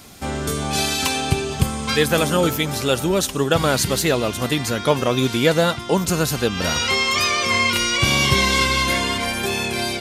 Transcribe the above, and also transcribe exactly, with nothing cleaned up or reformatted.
Des de les nou i fins les dues, programa especial dels matins a Com Ràdio, dia de onze de setembre.